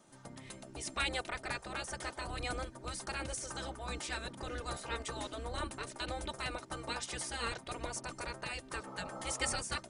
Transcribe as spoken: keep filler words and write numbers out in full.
Испания прокуратурасы Каталонияның өз карандысыздыгы боюнча өткөрүлгөн сурамчылоодон улам автономдук аймактын башчысы Артур Масқа карата айып такты. Эске салсак,